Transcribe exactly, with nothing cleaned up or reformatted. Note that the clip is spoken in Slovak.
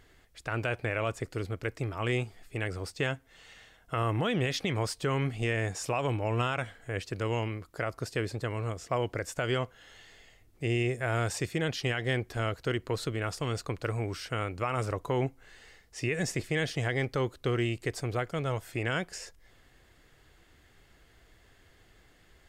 štandardnej relácie, ktorú sme predtým mali, Finax hostia. Mojím dnešným hosťom je Slavo Molnár. Ešte dovolím v krátkosti, aby som ťa možno Slavo predstavil. I si finančný agent, ktorý pôsobí na slovenskom trhu už dvanásť rokov. Si jeden z tých finančných agentov, ktorý, keď som zakladal Finax,